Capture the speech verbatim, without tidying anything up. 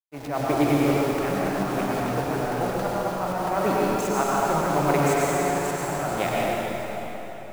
Jampi ini dilakukan beberapa kali saat memeriksa